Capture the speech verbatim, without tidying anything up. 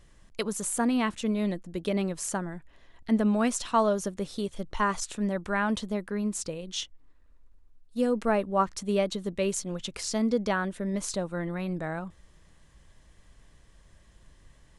It was a sunny afternoon at the beginning of summer, and the moist hollows of the heath had passed from their brown to their green stage. Yo Bright walked to the edge of the basin which extended down from Mistover and Rainbarrow.